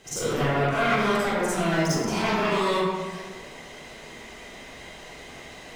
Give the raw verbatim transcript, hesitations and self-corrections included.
So there are a couple of times integrity.